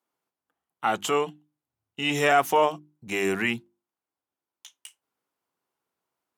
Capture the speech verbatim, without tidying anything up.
Achụ ihe afọ ga-eri.